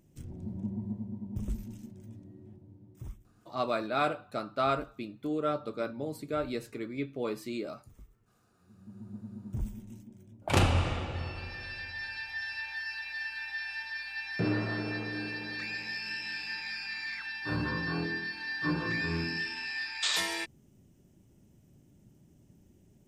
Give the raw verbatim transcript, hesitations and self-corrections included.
A bailar, cantar, pintura, tocar música y escribir poesía.